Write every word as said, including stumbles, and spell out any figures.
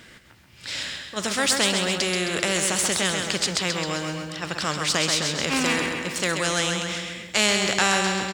Well, the first thing we do is I sit down at the kitchen table and have a conversation if they're if they're willing. And um,